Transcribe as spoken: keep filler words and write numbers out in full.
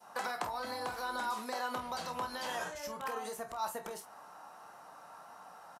call नहीं लगाना अब मेरा नंबर तो वन है, शूट करूँ जैसे पास से पे